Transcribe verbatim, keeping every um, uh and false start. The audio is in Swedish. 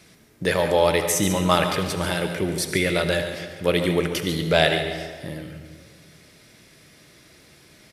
Det har varit Simon Marklund som var här och provspelade. Det var det Joel Kviberg.